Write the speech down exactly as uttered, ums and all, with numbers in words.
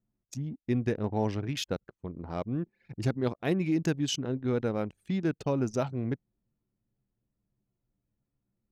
die in der Orangerie stattgefunden haben. Ich habe mir auch einige Interviews schon angehört, da waren viele tolle Sachen mit